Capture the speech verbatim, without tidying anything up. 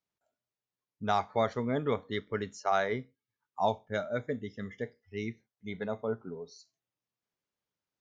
Nachforschungen durch die Polizei, auch per öffentlichem Steckbrief, blieben erfolglos.